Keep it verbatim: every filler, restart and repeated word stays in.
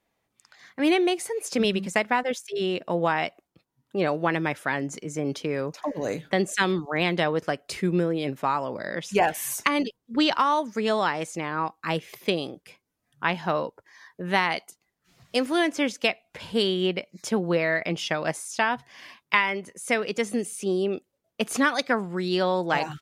I mean, it makes sense to me because I'd rather see a what, you know, one of my friends is into totally than some rando with like two million followers. Yes. And we all realize now, I think, I hope, that influencers get paid to wear and show us stuff. And so it doesn't seem, it's not like a real like yeah.